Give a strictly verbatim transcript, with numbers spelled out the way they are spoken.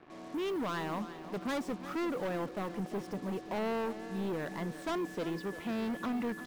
Meanwhile, the price of crude oil fell consistently all year, and some cities were paying under